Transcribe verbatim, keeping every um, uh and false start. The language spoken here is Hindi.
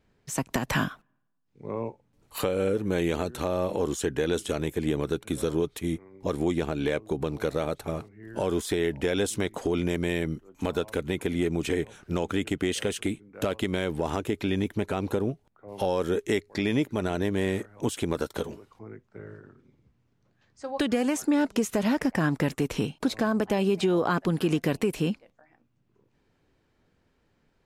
सकता था। खैर, मैं यहाँ था और उसे डेलस जाने के लिए मदद की जरूरत थी और वो यहाँ लैब को बंद कर रहा था और उसे डेलस में खोलने में मदद करने के लिए मुझे नौकरी की पेशकश की ताकि मैं वहाँ के क्लिनिक में काम करूँ और एक क्लिनिक बनाने में उसकी मदद करूँ। तो डेलस में आप किस तरह का काम करते थे? कुछ काम बताइए जो आप उनके लिए करते थे।